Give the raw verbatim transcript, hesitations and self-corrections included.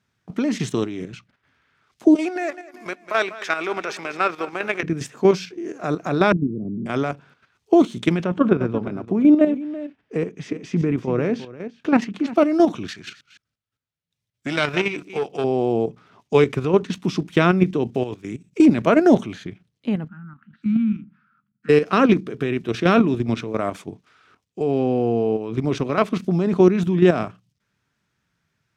απλές ιστορίες που είναι, πάλι ξαναλέω με τα σημερινά δεδομένα, γιατί δυστυχώς αλλάζει η γραμμή, αλλά όχι και με τα τότε δεδομένα, που είναι ε, συμπεριφορές κλασικής παρενόχλησης. Δηλαδή ο, ο, ο εκδότης που σου πιάνει το πόδι είναι παρενόχληση. Είναι παρενόχληση. Ε, άλλη περίπτωση άλλου δημοσιογράφου. Ο δημοσιογράφος που μένει χωρίς δουλειά